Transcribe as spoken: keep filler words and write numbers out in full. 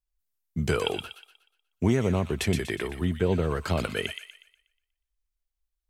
Build. We have an opportunity to rebuild our economy.